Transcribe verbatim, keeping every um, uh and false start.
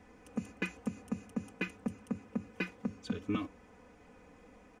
So it's not